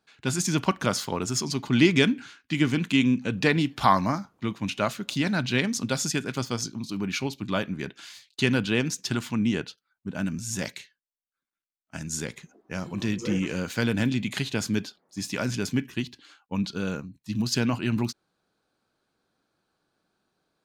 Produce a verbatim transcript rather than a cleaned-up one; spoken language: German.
Das ist diese Podcast-Frau. Das ist unsere Kollegin, die gewinnt gegen Danny Palmer. Glückwunsch dafür. Kiana James, und das ist jetzt etwas, was uns über die Shows begleiten wird. Kiana James telefoniert mit einem Zack. Ein Zack. Ja, und die, die äh, Fallon Henley, die kriegt das mit. Sie ist die Einzige, die das mitkriegt. Und äh, die muss ja noch ihren Brooks